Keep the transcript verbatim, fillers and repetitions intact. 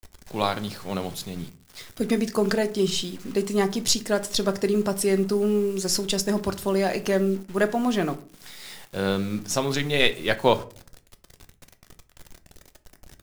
kardiovaskulárních onemocnění. Pojďme být konkrétnější. Dejte nějaký příklad třeba, kterým pacientům ze současného portfolia I K E M bude pomoženo. Um, samozřejmě jako